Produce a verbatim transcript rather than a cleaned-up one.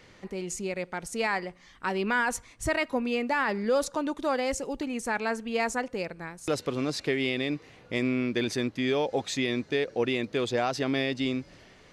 ante el cierre parcial. Además, se recomienda a los conductores utilizar las vías alternas. Las personas que vienen en del sentido occidente-oriente, o sea, hacia Medellín,